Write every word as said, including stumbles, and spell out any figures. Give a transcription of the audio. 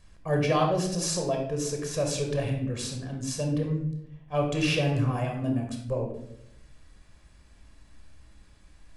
Our job is to select the successor to Henderson and send him out to Shanghai on the next boat.